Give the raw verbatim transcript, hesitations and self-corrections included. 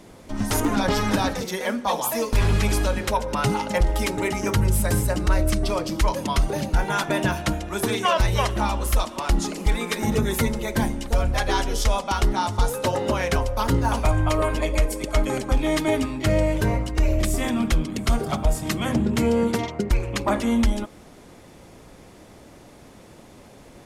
Sula Jula D J Empower. Still in the mix, lollipop man. M King Radio Princess and Mighty George Rock man. Anna Bena, Rosé Yola, what's up man? Giri Giri do sing Kekai. Don't dada do show banka Pastor Moeno. Banga bam around like it's because they believe in it. Say no do because Abasi Mende. But